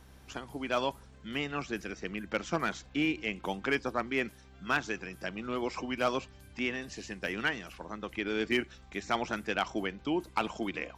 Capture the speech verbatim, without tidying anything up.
se han jubilado menos de trece mil personas y, en concreto, también más de treinta mil nuevos jubilados tienen sesenta y un años. Por tanto, quiere decir que estamos ante la juventud al jubileo.